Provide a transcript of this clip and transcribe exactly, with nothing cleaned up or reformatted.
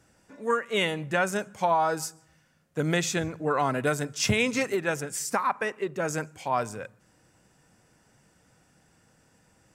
we're in doesn't pause the mission we're on. It doesn't change it. It doesn't stop it. It doesn't pause it.